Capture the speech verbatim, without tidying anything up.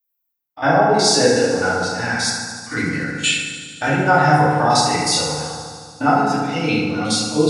I always said that when I was asked pre-marriage. I do not have a prostate, so not into pain when I'm supposed